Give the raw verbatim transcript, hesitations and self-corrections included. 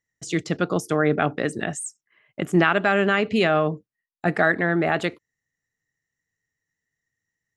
It's your typical story about business. It's not about an I P O, a Gartner magic